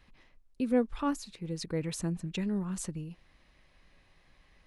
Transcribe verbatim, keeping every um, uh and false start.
Even a prostitute has a greater sense of generosity.